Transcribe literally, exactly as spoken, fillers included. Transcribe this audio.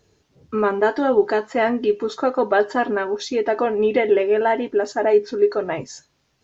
Mandatua bukatzean Gipuzkoako Batzar Nagusietako nire legelari plazara itzuliko naiz.